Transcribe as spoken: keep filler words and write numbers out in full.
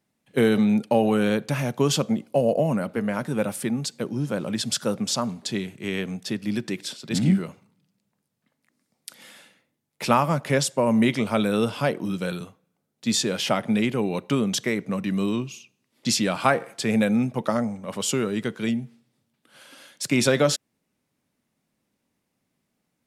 Øhm, og øh, der har jeg gået sådan over årene og bemærket, hvad der findes af udvalg, og ligesom skrevet dem sammen til, øh, til et lille digt, så det skal mm. I høre. Clara, Kasper og Mikkel har lavet hej-udvalget. De ser Sharknado og Dødenskab, når de mødes. De siger hej til hinanden på gangen og forsøger ikke at grine. Skal I så ikke også